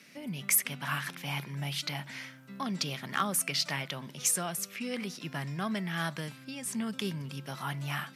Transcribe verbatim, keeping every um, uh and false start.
Phönix gebracht werden möchte und deren Ausgestaltung ich so ausführlich übernommen habe, wie es nur ging, liebe Ronja.